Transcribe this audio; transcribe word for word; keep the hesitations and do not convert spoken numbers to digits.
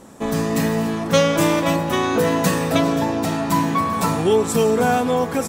空の風